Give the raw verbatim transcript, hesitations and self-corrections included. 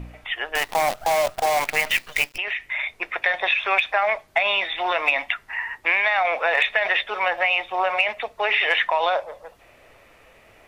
com, com, com doentes positivos e, portanto, as pessoas estão em isolamento. Não, estando as turmas em isolamento, pois a escola